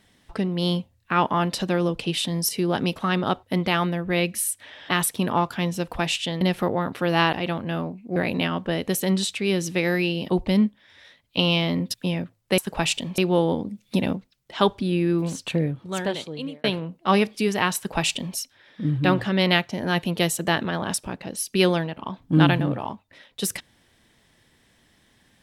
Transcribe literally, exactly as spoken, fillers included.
welcomed me out onto their locations, who let me climb up and down their rigs, asking all kinds of questions. And if it weren't for that, I don't know right now, but this industry is very open and, you know, they ask the questions. They will, you know, help you it's true. learn Especially anything. Here. All you have to do is ask the questions. Mm-hmm. Don't come in acting. And I think I said that in my last podcast. Be a learn-it-all, mm-hmm. not a know-it-all. Just